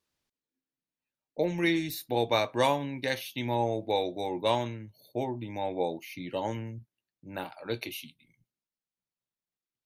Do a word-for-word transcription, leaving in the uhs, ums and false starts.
عمری ست با ببران گشتیم و با گرگان، خوردیم و با شیران نعره کشیدیم.